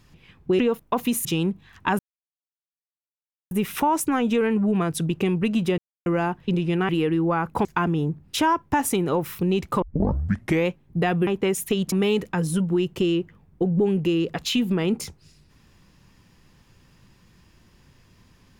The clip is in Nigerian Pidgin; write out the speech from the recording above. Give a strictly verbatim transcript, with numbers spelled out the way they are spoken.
with office change as the first Nigerian woman to become Brigadier General in the United Army. Chairperson of NIDCOM, the United States made Azubuike Ogbonge achievement